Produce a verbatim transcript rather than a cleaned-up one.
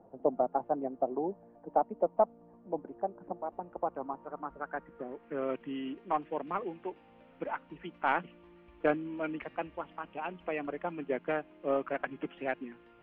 pembatasan yang perlu, tetapi tetap memberikan kesempatan kepada masyarakat-masyarakat di, di non-formal untuk beraktivitas dan meningkatkan kewaspadaan supaya mereka menjaga uh, gerakan hidup sehatnya.